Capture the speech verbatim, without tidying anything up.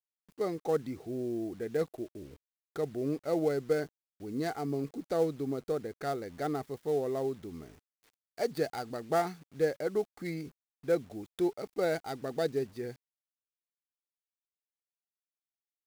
ƒe ŋkɔ ɖi hoo ɖeɖe ko o, ke boŋ ewɔe be wònye ame ŋkutawo dometɔ ɖeka le Ghana fefewɔlawo dome. Edze agbagba ɖe eɖokui ɖe go to eƒe agbagbadzedze.